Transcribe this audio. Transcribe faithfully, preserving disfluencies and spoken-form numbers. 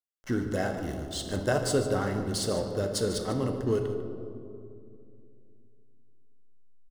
that is. And that's a dying to self that says, I'm going to put